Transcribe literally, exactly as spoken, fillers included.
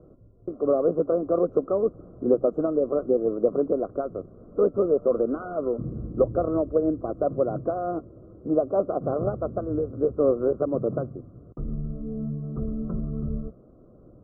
Como a veces traen carros chocados y lo estacionan de, de, de frente de las casas. Todo esto es desordenado, los carros no pueden pasar por acá, ni la casa hasta ratas salen de, de, estos, de esa mototaxi.